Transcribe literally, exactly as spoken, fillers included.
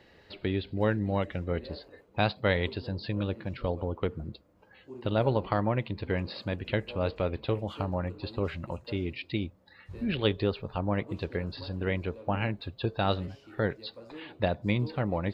We use more and more converters, fast variators and seemingly controllable equipment. The level of harmonic interferences may be characterized by the total harmonic distortion, or T H D. Usually deals with harmonic interferences in the range of one hundred to two thousand hertz. That means harmonics